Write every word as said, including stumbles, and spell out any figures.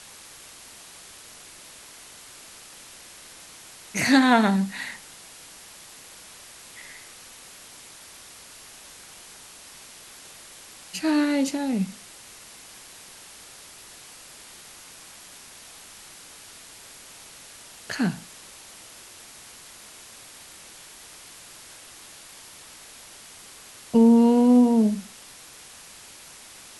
ค่ะใช่ใช่ค่ะโอ้